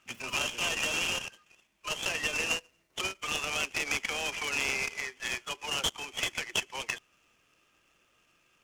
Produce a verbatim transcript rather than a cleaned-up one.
massaggi allenatori davanti ai microfoni e dopo una sconfitta che ci può anche